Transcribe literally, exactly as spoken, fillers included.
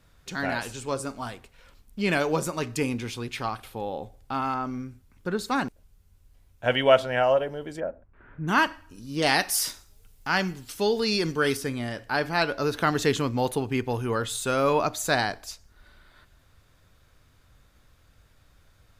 turnout. It just wasn't like, you know, it wasn't like dangerously chock full. Um, but it was fun. Have you watched any holiday movies yet? Not yet. I'm fully embracing it. I've had this conversation with multiple people who are so upset